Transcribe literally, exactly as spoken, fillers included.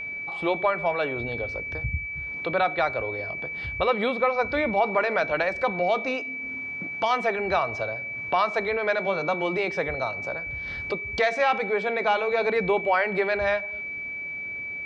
आप slope point formula use नहीं कर सकते, तो फिर आप क्या करोगे यहाँ पे? मतलब यूज कर सकते हो, ये बहुत बड़े मेथड है, इसका बहुत ही पाँच सेकंड का आंसर है, पाँच सेकंड में मैंने बहुत ज़्यादा बोल दिया, एक सेकंड का आंसर है। तो कैसे आप इक्वेशन निकालोगे? अगर ये दो पॉइंट गिवन है